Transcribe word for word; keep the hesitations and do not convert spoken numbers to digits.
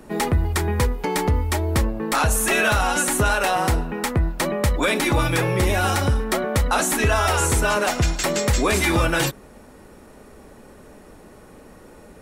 Hasira hasara, wengi wameumia. Hasira hasara, wengi wana